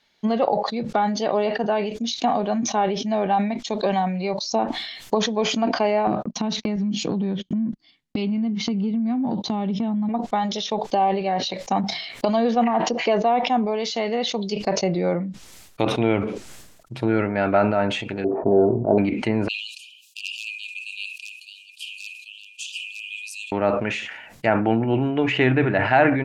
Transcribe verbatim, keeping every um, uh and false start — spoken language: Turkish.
Bunları okuyup bence oraya kadar gitmişken oranın tarihini öğrenmek çok önemli. Yoksa boşu boşuna kaya taş gezmiş oluyorsun. Beynine bir şey girmiyor ama o tarihi anlamak bence çok değerli gerçekten. Ben o yüzden artık yazarken böyle şeylere çok dikkat ediyorum. Katılıyorum. Katılıyorum yani ben de aynı şekilde düşünüyorum. Hani gittiğin uğratmış. Yani bulunduğum şehirde bile her gün